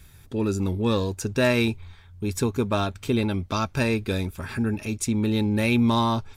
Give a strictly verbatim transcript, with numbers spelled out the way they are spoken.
ballers in the world. Today we talk about Kylian Mbappe going for one hundred eighty million, Neymar